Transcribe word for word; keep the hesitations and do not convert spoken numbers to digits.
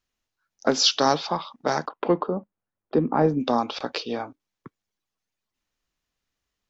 Als Stahlfachwerkbrücke dem Eisenbahnverkehr.